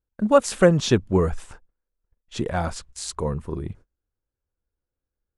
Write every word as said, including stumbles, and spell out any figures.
And what's friendship worth? She asked scornfully.